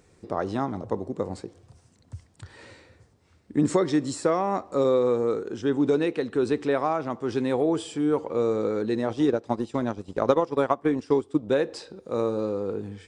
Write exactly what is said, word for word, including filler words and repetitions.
Parisien, mais on n'a pas beaucoup avancé. Une fois que j'ai dit ça, euh, je vais vous donner quelques éclairages un peu généraux sur euh, l'énergie et la transition énergétique. Alors d'abord, je voudrais rappeler une chose toute bête. Euh,